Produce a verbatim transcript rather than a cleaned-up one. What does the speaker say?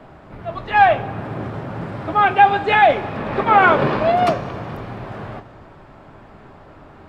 Double J! Come on, Double J! Come on!